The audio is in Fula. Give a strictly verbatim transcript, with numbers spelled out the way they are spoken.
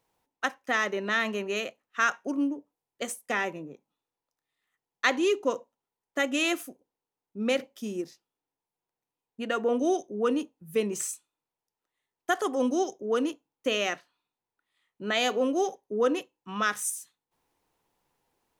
ɓattade nange nge ha ɓurndu ɓeskage nge. Adiko tagefu Mercure. Ɗiɗaɓo ngu woni Venus. Tataɓo ngu woni Terre. Nayaɓo ngu woni Mars.